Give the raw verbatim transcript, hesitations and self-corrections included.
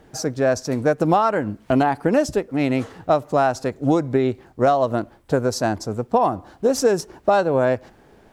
suggesting that the modern anachronistic meaning of plastic would be relevant to the sense of the poem. This is, by the way,